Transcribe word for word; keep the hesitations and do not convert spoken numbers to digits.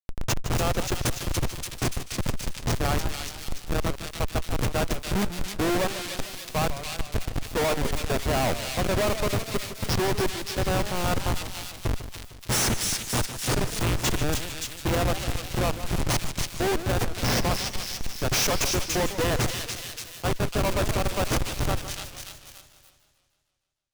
Mas agora quando o show do Nietzsche é uma arma perfeita, né? E ela outra shot, a shot de poder. Aí ela vai para a